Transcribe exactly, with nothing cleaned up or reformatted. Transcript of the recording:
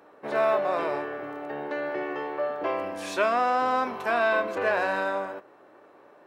I'm up and sometimes down.